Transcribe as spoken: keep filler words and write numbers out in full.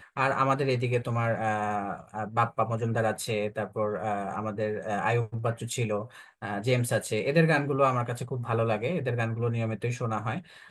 আর আমাদের এদিকে তোমার আহ আহ, বাপ্পা মজুমদার আছে, তারপর আহ, আমাদের আহ, আয়ুব বাচ্চু ছিল, আহ, জেমস আছে, এদের গানগুলো আমার কাছে খুব ভালো লাগে, এদের গানগুলো নিয়মিতই শোনা হয়।